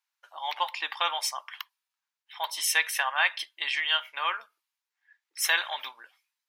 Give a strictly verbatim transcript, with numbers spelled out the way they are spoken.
remportent l'épreuve en simple, František Čermák et Julien Knowles celle en double.